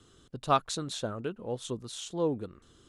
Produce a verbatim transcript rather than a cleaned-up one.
The tocsin sounded, also the slogan,